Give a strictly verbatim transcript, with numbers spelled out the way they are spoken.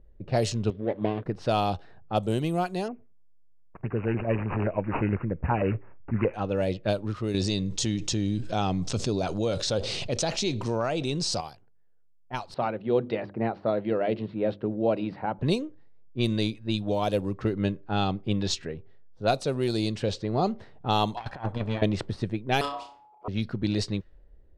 indications of what markets are, are booming right now, because these agencies are obviously looking to pay to get other uh, recruiters in to, to um, fulfill that work. So it's actually a great insight outside of your desk and outside of your agency as to what is happening in the, the wider recruitment um, industry. So that's a really interesting one. Um, I can't give you any specific names. You could be listening